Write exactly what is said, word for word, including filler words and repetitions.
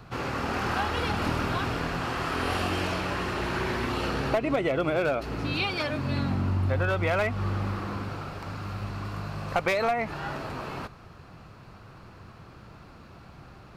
Tadi pak jarum ya ada? Iya jarumnya. Ya udah biar lah. H B lah.